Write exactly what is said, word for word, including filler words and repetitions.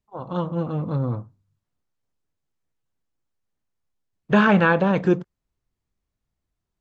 อ๋อเออเออเออเออได้นะได้คือ